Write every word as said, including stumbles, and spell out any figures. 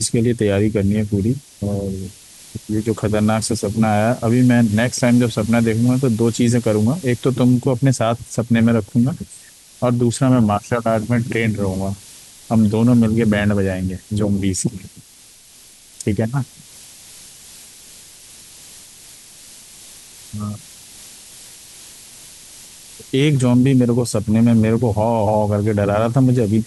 इसके लिए तैयारी करनी है पूरी। और ये जो खतरनाक सा सपना आया, अभी मैं नेक्स्ट टाइम जब सपना देखूंगा तो दो चीज़ें करूंगा। एक तो तुमको अपने साथ सपने में रखूंगा, और दूसरा मैं मार्शल आर्ट में ट्रेंड रहूंगा। हम दोनों मिलके बैंड बजाएंगे ज़ॉम्बीज़ की। ठीक है ना? हाँ। एक जॉम्बी मेरे को सपने में मेरे को हॉ हॉ करके डरा रहा था, मुझे अभी